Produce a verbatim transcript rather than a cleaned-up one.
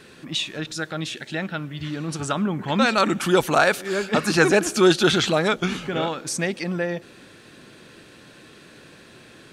ich ehrlich gesagt gar nicht erklären kann, wie die in unsere Sammlung kommt. Nein, nein, Tree of Life hat sich ersetzt durch, durch eine Schlange. Genau, Snake Inlay.